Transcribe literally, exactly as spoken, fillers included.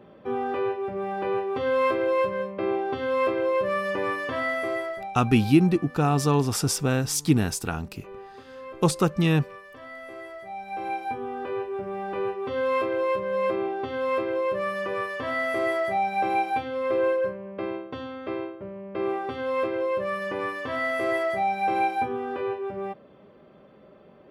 Aby jindy ukázal zase své stinné stránky. Ostatně